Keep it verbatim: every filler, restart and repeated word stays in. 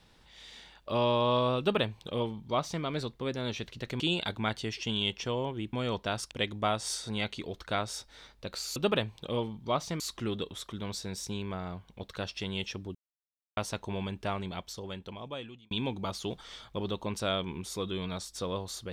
Uh, dobre, uh, vlastne máme zodpovedané všetky také. Ak máte ešte niečo, vy moje otázky, prekbas, nejaký odkaz, tak s... dobre, uh, vlastne s, kľud, s kľudom sem s ním a odkážte niečo buď ako momentálnym absolventom, alebo aj ľudí mimo Kbasu, lebo dokonca sledujú nás z celého sveta.